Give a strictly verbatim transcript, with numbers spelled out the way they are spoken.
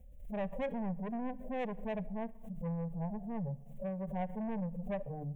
But I certainly would not care to set a past to bring without a harness or without the money to get one.